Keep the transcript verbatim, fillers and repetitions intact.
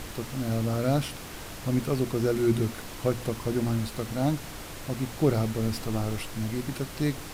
elvárást, amit azok az elődök hagytak, hagyományoztak ránk, akik korábban ezt a várost megépítették,